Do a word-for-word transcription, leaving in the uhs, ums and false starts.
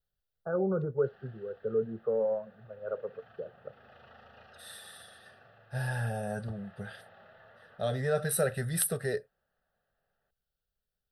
È uno di questi due, te lo dico in maniera proprio schietta. Eh, dunque. Allora, mi viene da pensare che visto che